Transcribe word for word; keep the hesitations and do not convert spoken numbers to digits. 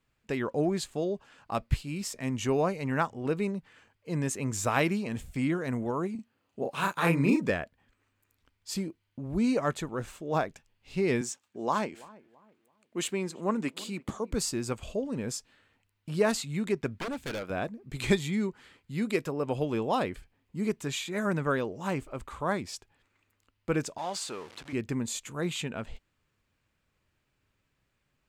that you're always full of peace and joy and you're not living in this anxiety and fear and worry? Well, I, I need that. See, we are to reflect his life, which means one of the key purposes of holiness, yes, you get the benefit of that because you you get to live a holy life. You get to share in the very life of Christ. But it's also to be a demonstration of